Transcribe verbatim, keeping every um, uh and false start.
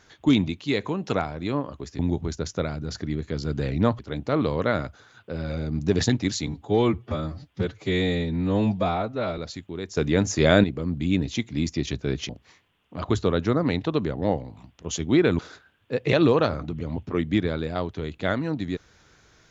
Quindi chi è contrario a questi, lungo questa strada, scrive Casadei, no? trenta all'ora eh, deve sentirsi in colpa perché non bada alla sicurezza di anziani, bambini, ciclisti, eccetera, eccetera. A questo ragionamento dobbiamo proseguire eh, e allora dobbiamo proibire alle auto e ai camion di via.